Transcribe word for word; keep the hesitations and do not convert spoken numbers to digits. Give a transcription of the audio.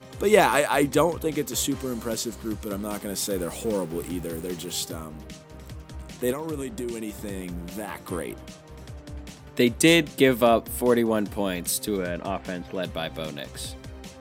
But yeah, I, I don't think it's a super impressive group, but I'm not going to say they're horrible either. They're just, um, they don't really do anything that great. They did give up forty-one points to an offense led by Bo Nix.